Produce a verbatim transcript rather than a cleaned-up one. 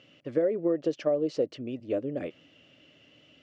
The very words as Charlie said to me the other night.